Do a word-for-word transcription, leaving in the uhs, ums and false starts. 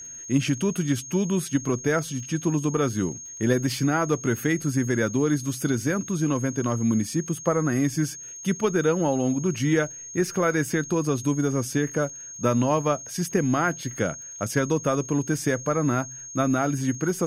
Instituto de Estudos de Protesto de Títulos do Brasil. Ele é destinado a prefeitos e vereadores dos trezentos e noventa e nove municípios paranaenses que poderão, ao longo do dia, esclarecer todas as dúvidas acerca da nova sistemática a ser adotada pelo T C E Paraná na análise de prestação